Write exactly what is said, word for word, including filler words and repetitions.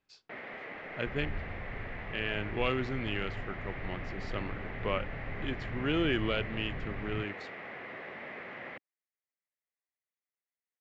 I think. And, well, I was in the U S for a couple months this summer, but it's really led me to really explore